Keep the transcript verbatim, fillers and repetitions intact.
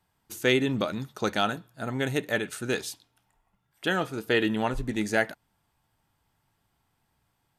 fade in button, click on it, and I'm going to hit edit for this. Generally for the fade in, you want it to be the exact